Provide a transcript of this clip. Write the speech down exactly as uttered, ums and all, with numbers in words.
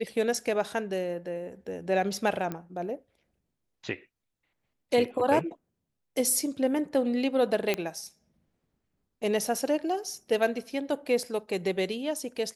religiones que bajan de, de- de- de la misma rama, ¿vale? Sí, El sí, ok. Corán es simplemente un libro de reglas. En esas reglas te van diciendo qué es lo que deberías y qué es